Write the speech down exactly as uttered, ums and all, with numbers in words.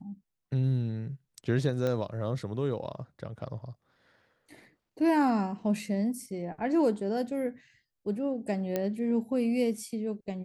嗯，其实现在网上什么都有啊，这样看的话。对啊，好神奇！而且我觉得就是，我就感觉就是会乐器，就感